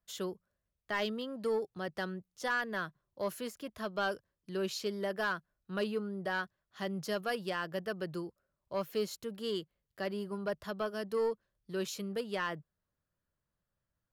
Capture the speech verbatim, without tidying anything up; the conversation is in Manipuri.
ꯁꯨ ꯇꯥꯏꯃꯤꯡꯗꯨ ꯃꯇꯝ ꯆꯥꯅ ꯑꯣꯐꯤꯁꯀꯤ ꯊꯕꯛ ꯂꯣꯏꯁꯤꯜꯂꯒ ꯃꯌꯨꯝꯗ ꯍꯟꯖꯕ ꯌꯥꯒꯗꯕꯗꯨ ꯑꯣꯐꯤꯁꯇꯨꯒꯤ ꯀꯔꯤꯒꯨꯝꯕ ꯊꯕꯛ ꯑꯗꯨ ꯂꯣꯏꯁꯤꯟꯕ ꯌꯥ